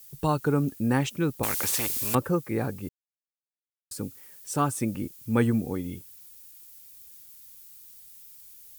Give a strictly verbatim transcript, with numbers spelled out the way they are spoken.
ꯎꯄꯥꯀꯔꯝ national park ꯑꯁꯤ ꯃꯈꯜ ꯀꯌꯥꯒꯤ ꯑꯃꯁꯨꯡ ꯁꯥꯁꯤꯡꯒꯤ ꯃꯌꯨꯝ ꯑꯣꯏꯔꯤ꯫